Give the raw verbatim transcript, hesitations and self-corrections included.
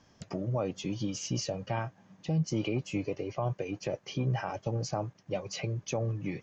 本位主義思想家將自己住嘅地方比作天下中心，又稱中原